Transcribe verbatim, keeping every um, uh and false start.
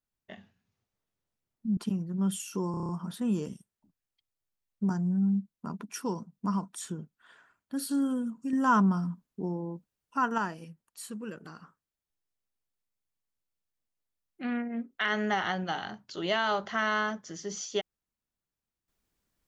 你听你这么说，好像也蛮蛮不错，蛮好吃。但是会辣吗？我怕辣诶，吃不了辣。嗯，安啦安啦，主要它只是香。